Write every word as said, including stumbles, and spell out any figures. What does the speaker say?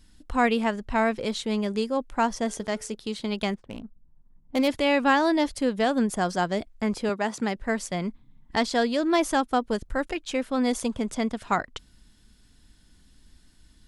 party have the power of issuing a legal process of execution against me. And if they are vile enough to avail themselves of it, and to arrest my person, I shall yield myself up with perfect cheerfulness and content of heart.